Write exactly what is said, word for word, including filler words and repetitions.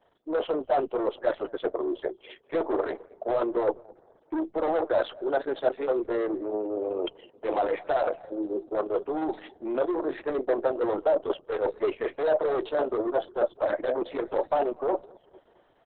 no son tantos los casos que se producen. ¿Qué ocurre? Cuando tú provocas una sensación de, de malestar, cuando tú, no digo que se estén inventando los datos, pero que se esté aprovechando de unas cosas para crear un cierto pánico,